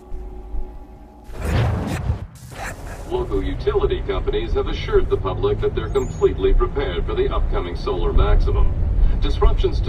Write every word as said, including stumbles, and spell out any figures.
Local utility companies have assured the public that they're completely prepared for the upcoming solar maximum. Disruptions to